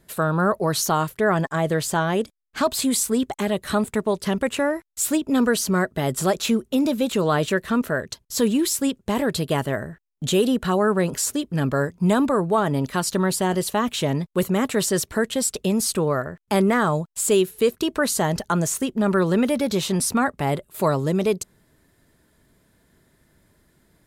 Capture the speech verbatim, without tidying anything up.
Firmer or softer on either side? Helps you sleep at a comfortable temperature? Sleep Number Smart Beds let you individualize your comfort, so you sleep better together. J D Power ranks Sleep Number number one in customer satisfaction with mattresses purchased in-store. And now, save fifty percent on the Sleep Number Limited Edition Smart Bed for a limited time.